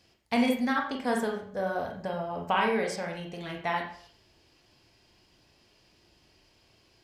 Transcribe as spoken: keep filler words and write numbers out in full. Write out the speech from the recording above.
And it's not because of the, the virus or anything like that.